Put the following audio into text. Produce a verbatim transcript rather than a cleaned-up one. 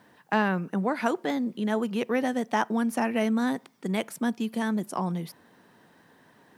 Um, and we're hoping, you know, we get rid of it that one Saturday a month. The next month you come, it's all new.